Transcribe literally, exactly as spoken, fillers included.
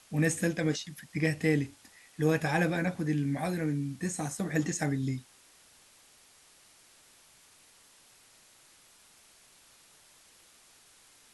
وناس تالتة ماشيين في اتجاه تالت، اللي هو تعالى بقى ناخد المحاضرة من تسعة الصبح ل تسعة بالليل.